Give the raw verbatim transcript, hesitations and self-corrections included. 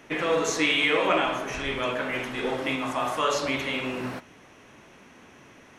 The C E O, and I officially welcome you to the opening of our first meeting